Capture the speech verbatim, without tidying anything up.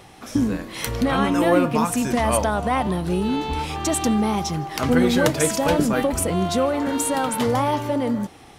Now I, I know you can see past oh. all that, Naveen. Just imagine I'm when the sure work's done and folks are enjoying themselves, laughing and